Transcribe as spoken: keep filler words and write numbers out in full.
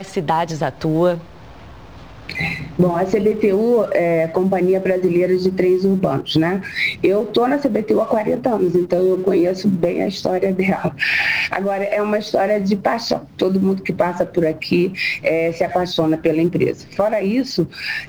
cidades atua? Bom, a C B T U é Companhia Brasileira de Trens Urbanos, né? Eu estou na C B T U há quarenta anos, então eu conheço bem a história dela. Agora, é uma história de paixão. Todo mundo que passa por aqui é, se apaixona pela empresa. Fora isso,